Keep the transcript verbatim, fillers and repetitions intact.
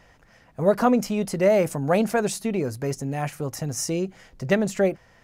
And we're coming to you today from Rainfeather Studios based in Nashville, Tennessee, to demonstrate